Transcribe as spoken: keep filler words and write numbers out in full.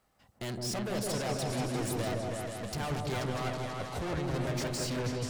And something that stood out to me is that the Towers Gamrot, according to the metrics here,